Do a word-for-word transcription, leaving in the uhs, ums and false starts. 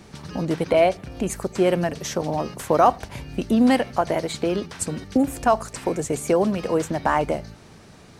Und über den diskutieren wir schon mal vorab, wie immer an dieser Stelle zum Auftakt der Session mit unseren beiden